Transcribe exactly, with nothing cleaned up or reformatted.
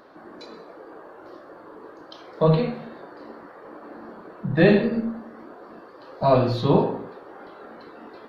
Okay. Then also